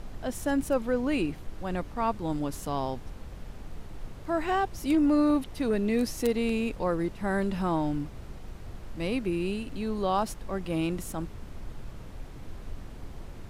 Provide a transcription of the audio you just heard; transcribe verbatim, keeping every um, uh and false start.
a sense of relief when a problem was solved. Perhaps you moved to a new city or returned home. Maybe you lost or gained something.